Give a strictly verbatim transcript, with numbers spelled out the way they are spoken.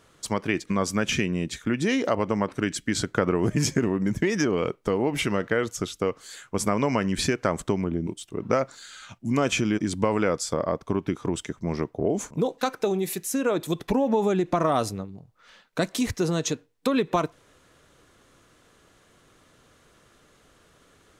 смотреть на значение этих людей, а потом открыть список кадрового резерва Медведева, то, в общем, окажется, что в основном они все там в том или ином отсутствуют, да. Начали избавляться от крутых русских мужиков. Ну, как-то унифицировать, вот пробовали по-разному. Каких-то, значит, то ли партий